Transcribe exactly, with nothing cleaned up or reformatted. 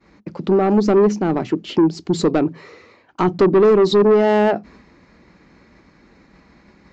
jako tu mámu zaměstnáváš určitým způsobem. A to byly rozhodně